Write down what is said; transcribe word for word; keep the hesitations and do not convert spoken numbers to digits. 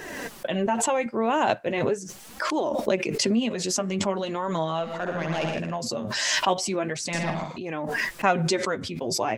And that's how I grew up. And it was cool. Like, to me, it was just something totally normal, a part of my life. And it also helps you understand how, you know, how different people's lives